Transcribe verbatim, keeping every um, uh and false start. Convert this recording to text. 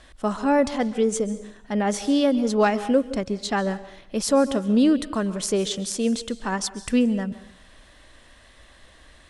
For Herd had risen, and as he and his wife looked at each other, a sort of mute conversation seemed to pass between them.